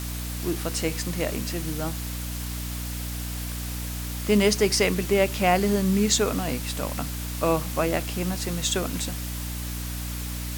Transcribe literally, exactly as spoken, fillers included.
ud fra teksten her indtil videre. Det næste eksempel, det er kærligheden misunder ikke, står der, og hvor jeg kender til misundelse.